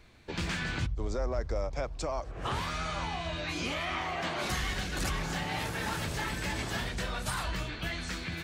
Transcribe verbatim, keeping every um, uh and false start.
Was that like a pep talk? Oh, yeah!